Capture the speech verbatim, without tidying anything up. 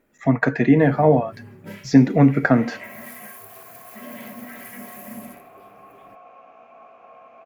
von Katharine Howard sind unbekannt.